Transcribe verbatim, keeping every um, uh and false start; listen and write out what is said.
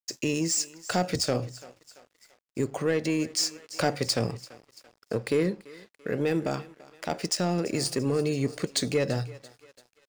is capital. You credit capital. Okay? Remember, capital is the money you put together